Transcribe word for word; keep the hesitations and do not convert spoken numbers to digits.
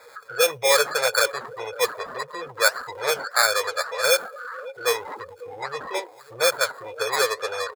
δεν μπόρεσε να κρατήσει την υπόσχεσή της για φθηνές αερομεταφορές, λέει η σχετική είδηση, μέσα στην περίοδο των